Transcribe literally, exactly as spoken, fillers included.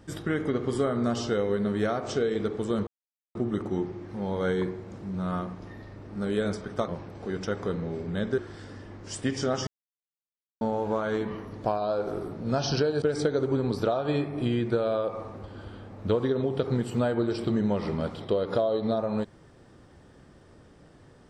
Isto priliku da pozovem naše ovaj, navijače i da pozovem publiku ovaj, na, na jedan spektakl koji očekujemo u nedelju. Što se tiče naših ovaj, pa naše želje pre svega da budemo zdravi i da, da odigramo utakmicu najbolje što mi možemo. Eto, to je kao i naravno